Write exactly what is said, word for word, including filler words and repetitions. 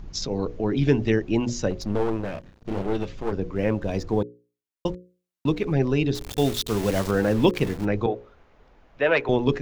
or or even their insights, knowing that, you know, we're the For the Gram guys going, look, look at my latest post or whatever, and I look at it and I go, then I go and look at